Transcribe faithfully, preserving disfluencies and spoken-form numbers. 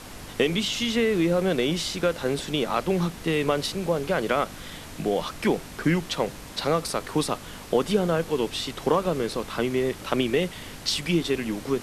엠비씨 취재에 의하면 A씨가 단순히 아동학대만 신고한 게 아니라 뭐 학교, 교육청, 장학사, 교사 어디 하나 할 것 없이 돌아가면서 담임의, 담임의 직위해제를 요구했다.